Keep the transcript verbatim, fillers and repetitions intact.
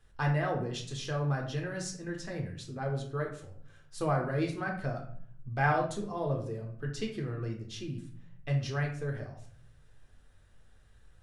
I now wished to show my generous entertainers that I was grateful, so I raised my cup, bowed to all of them, particularly the chief, and drank their health.